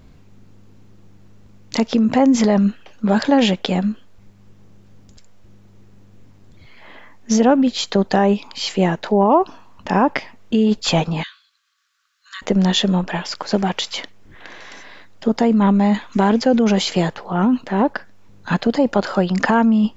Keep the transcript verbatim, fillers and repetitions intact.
takim pędzlem, wachlarzykiem zrobić tutaj światło, tak, i cienie na tym naszym obrazku. Zobaczcie. Tutaj mamy bardzo dużo światła, tak, a tutaj pod choinkami